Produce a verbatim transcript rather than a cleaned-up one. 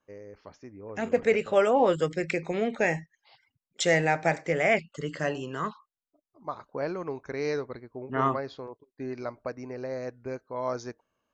è fastidioso Anche perché poi... pericoloso, perché comunque c'è la parte elettrica lì, no? Ma quello non credo, perché comunque No. ormai sono tutti lampadine L E D, cose,